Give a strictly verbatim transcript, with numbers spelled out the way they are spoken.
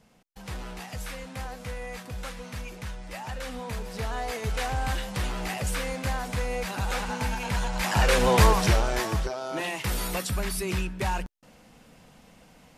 ऐसे ना देख पगली प्यार हो जाएगा, ऐसे ना देख पगली प्यार हो जाएगा। मैं बचपन से ही प्यार